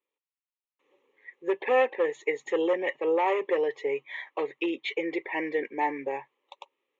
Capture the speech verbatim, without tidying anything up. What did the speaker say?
The purpose is to limit the liability of each independent member.